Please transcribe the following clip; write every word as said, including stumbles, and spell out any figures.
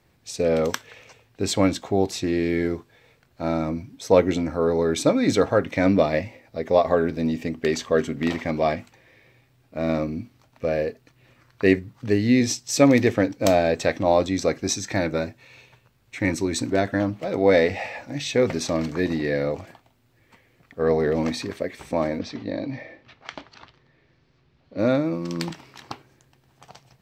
So this one's cool too. Um, sluggers and hurlers. Some of these are hard to come by, like a lot harder than you think base cards would be to come by. Um, but they've they used so many different uh, technologies. Like this is kind of a translucent background. By the way, I showed this on video earlier. Let me see if I can find this again. Um,